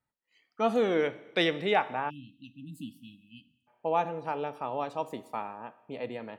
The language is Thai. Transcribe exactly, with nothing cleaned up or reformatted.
ก็คือธีมที่อยากได้อยากได้เป็นสีฟ้าเพราะว่าทั้งฉันและเขาอะชอบสีฟ้ามีไอเดียไหม